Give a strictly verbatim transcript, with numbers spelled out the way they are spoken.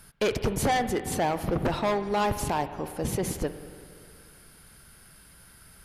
It concerns itself with the whole life cycle for system.